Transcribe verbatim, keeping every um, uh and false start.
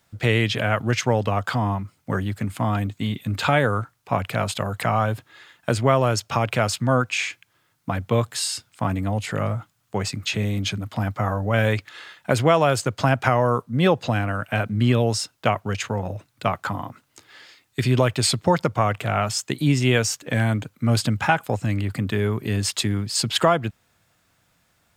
page at rich roll dot com, where you can find the entire podcast archive, as well as podcast merch, my books, Finding Ultra, Voicing Change in the Plant Power Way, as well as the Plant Power Meal Planner at meals dot rich roll dot com. If you'd like to support the podcast, the easiest and most impactful thing you can do is to subscribe to